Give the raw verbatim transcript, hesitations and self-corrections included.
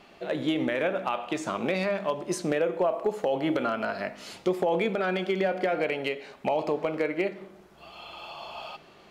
ये मिरर आपके सामने है। अब इस मिरर को आपको फॉगी बनाना है। तो फॉगी बनाने के लिए आप क्या करेंगे, माउथ ओपन करके